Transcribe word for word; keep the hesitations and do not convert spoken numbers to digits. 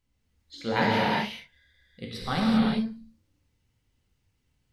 Slash? It's fine.